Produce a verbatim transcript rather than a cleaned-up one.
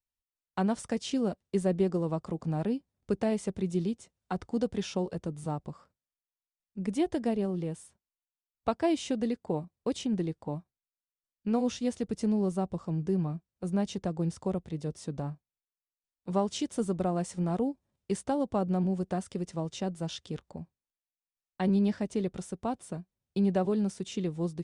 Она вскочила и забегала вокруг норы, пытаясь определить, откуда пришел этот запах. Где-то горел лес. Пока еще далеко, очень далеко. Но уж если потянуло запахом дыма, значит, огонь скоро придет сюда. Волчица забралась в нору и стала по одному вытаскивать волчат за шкирку. Они не хотели просыпаться и недовольно сучили в воздухе